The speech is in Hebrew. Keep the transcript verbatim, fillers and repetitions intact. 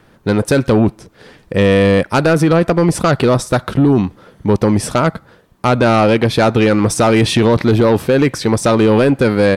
לנצל טעות. עד אז היא לא הייתה במשחק, היא לא עשתה כלום באותו משחק, עד הרגע שאדריאן מסר ישירות לז'ואו פליקס, שמסר ליורנטה,